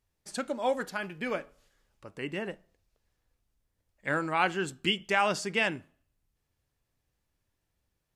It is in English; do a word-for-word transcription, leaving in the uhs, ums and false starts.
It took them overtime to do it, but they did it. Aaron Rodgers beat Dallas again.